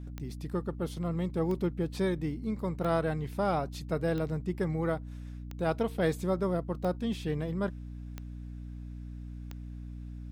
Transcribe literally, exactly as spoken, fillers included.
artistico che personalmente ho avuto il piacere di incontrare anni fa a Cittadella d'Antiche Mura Teatro Festival, dove ha portato in scena il Mar-